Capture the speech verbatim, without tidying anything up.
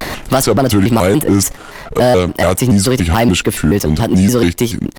Was aber natürlich meint ist, äh, er hat sich nie so richtig heimisch gefühlt und hat nie so richtig